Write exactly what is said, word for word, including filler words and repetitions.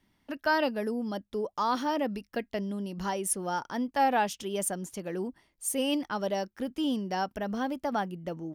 ಸರ್ಕಾರಗಳು ಮತ್ತು ಆಹಾರ ಬಿಕ್ಕಟ್ಟನ್ನು ನಿಭಾಯಿಸುವ ಅಂತಾರಾಷ್ಟ್ರೀಯ ಸಂಸ್ಥೆಗಳು ಸೇನ್ ಅವರ ಕೃತಿಯಿಂದ ಪ್ರಭಾವಿತವಾಗಿದ್ದವು.